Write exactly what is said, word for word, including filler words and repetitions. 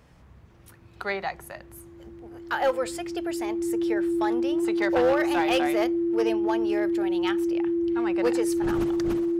Great exits. Uh, over sixty percent secure funding secure funding. or an sorry, exit sorry. within one year of joining Astia. Oh my goodness. Which is phenomenal.